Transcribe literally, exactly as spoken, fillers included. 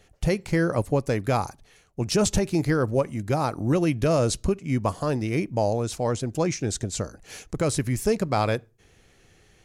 take care of what they've got. Well, just taking care of what you got really does put you behind the eight ball as far as inflation is concerned. Because if you think about it,